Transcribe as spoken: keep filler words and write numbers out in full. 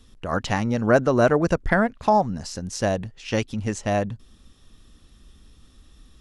D'Artagnan read the letter with apparent calmness and said, shaking his head,